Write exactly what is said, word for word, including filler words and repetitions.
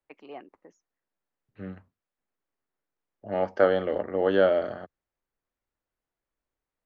de clientes. Mm. Oh, está bien, lo, lo voy a,